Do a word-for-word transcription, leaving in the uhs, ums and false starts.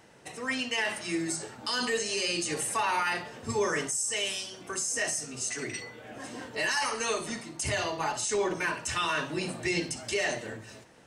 Three nephews under the age of five who are insane for Sesame Street. And I don't know if you can tell by the short amount of time we've been together,